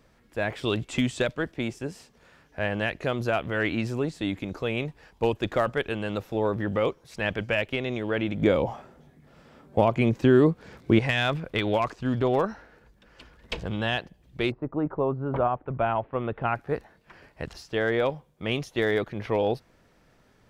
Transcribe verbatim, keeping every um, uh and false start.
It's actually two separate pieces, and that comes out very easily, so you can clean both the carpet and then the floor of your boat. Snap it back in and you're ready to go. Walking through, we have a walk-through door, and that basically closes off the bow from the cockpit at the stereo, main stereo controls.